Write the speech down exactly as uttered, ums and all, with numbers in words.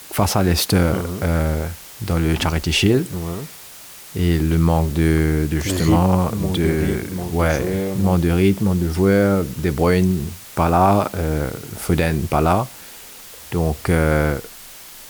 face à Leicester mmh. euh, dans le Charity Shield. Ouais. Et le manque de, de justement, rythme, de, de, rythme, manque, ouais, de joueurs, manque de rythme, manque de joueurs, De Bruyne pas là, euh, Foden pas là. Donc, euh,